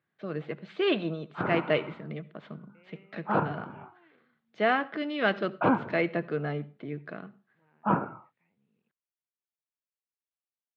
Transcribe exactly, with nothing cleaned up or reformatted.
そうです。やっぱ正義に使いたいですよね、やっぱその、せっかくなら。あ。邪悪にはちょっと使いたくないっていうか。